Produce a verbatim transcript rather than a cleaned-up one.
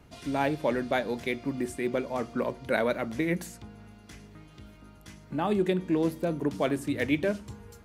apply followed by OK to disable or block driver updates. Now you can close the group policy editor.